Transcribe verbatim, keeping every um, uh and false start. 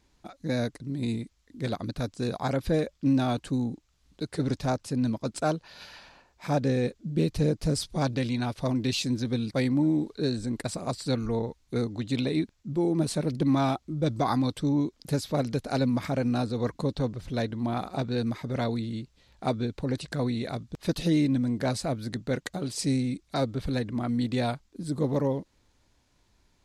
ቅድሚ ገለ ዓመታት ዓረፈ እናቱ ክብርታት ንምቕጻል ሓደ ቤተ ተስፋ ደሊና ፋውንዴሽን ዝብል ቆይሙ ዝንቀሳቐስ ዘሎ ጉጅለ እዩ። ብኡ መሰረት ድማ በብዓመቱ ተስፋ ልደት ዓለም ማሕረና ዘበርኮቶ ብፍላይ ድማ ኣብ ማሕበራዊ ኣብ ፖለቲካዊ ኣብ ፍትሒ ንምንጋስ ኣብ ዝግበር ቃልሲ ኣብ ብፍላይ ድማ ሚድያ ዝገበሮ